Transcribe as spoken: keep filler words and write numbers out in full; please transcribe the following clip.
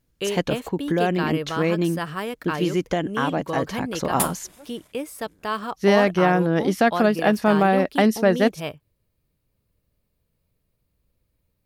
Head of Coop Learning and Training. Und wie sieht dein Arbeitsalltag so aus? Sehr gerne. Ich sag vielleicht ein, zwei Mal ein, zwei Sätze.